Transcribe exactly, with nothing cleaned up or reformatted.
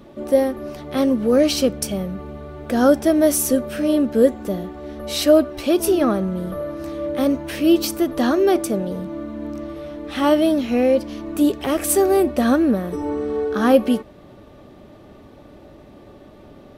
the, and worshipped him. Gautama Supreme Buddha showed pity on me and preached the Dhamma to me. Having heard the excellent Dhamma, I became